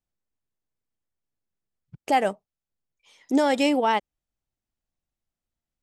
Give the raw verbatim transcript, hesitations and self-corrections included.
Claro, no, yo igual.